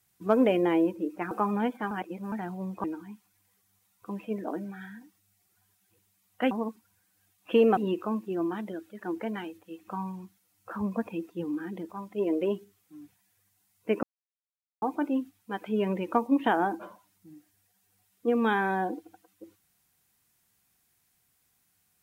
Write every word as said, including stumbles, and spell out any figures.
Vấn đề này thì cháu con nói sao hả? Nó là hôn con nói. Con xin lỗi má. Cái khi mà gì con chiều má được, chứ còn cái này thì con không có thể chiều má được. Con thiền đi. Ừ. Thì con có đi. Mà thiền thì con cũng sợ. Ừ. Nhưng mà